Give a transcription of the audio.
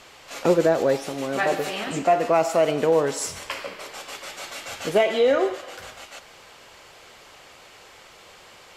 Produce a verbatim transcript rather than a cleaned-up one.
Over that way somewhere. By, by, the, fan? by the glass sliding doors. Is that you?